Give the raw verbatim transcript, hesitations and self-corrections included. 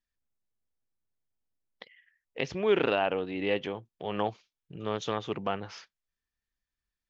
Es muy raro, diría yo, o no, no en zonas urbanas.